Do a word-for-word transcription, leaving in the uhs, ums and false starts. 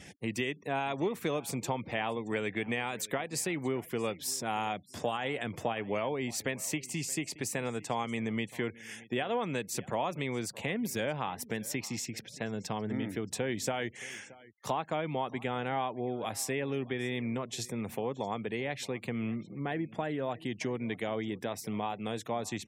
He did. Uh, Will Phillips and Tom Powell look really good. Now, it's great to see Will Phillips uh, play and play well. He spent sixty-six percent of the time in the midfield. The other one that surprised me was Cam Zurhaar spent sixty-six percent of the time in the mm. midfield too. So Clarko might be going, all right, well, I see a little bit of him, not just in the forward line, but he actually can maybe play like your Jordan De Goey, your Dustin Martin, those guys who